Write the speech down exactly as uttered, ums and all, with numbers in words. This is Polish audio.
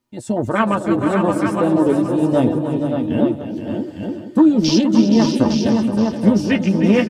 Są w ramach jednego systemu religijnego. Tu już Żydzi nie chcą. Już Żydzi nie